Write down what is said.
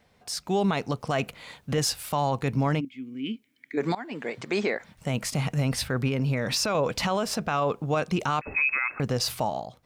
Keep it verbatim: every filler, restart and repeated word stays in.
school might look like this fall. Good morning, Julie. Good morning. Great to be here. Thanks to, thanks for being here. So tell us about what the options are for this fall.